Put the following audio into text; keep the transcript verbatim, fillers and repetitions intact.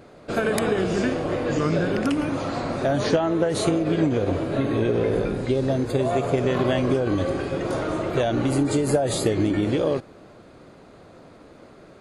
Talebiyle ilgili gönderildi mi? Yani şu anda şeyi bilmiyorum. Gelen fezlekeleri ben görmedim. Yani bizim ceza işlerine geliyor.